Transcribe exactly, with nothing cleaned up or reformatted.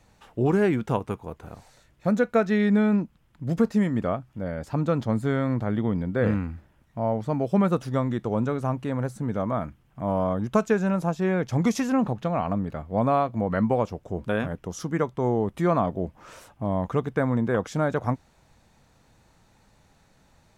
올해 유타 어떨 것 같아요? 현재까지는 무패팀입니다. 네, 삼 전 전승 달리고 있는데 음. 어, 우선 뭐 홈에서 두 경기 또 원정에서 한 게임을 했습니다만 어, 유타 재즈는 사실 정규 시즌은 걱정을 안 합니다. 워낙 뭐 멤버가 좋고 네. 네, 또 수비력도 뛰어나고 어, 그렇기 때문인데 역시나 이제 관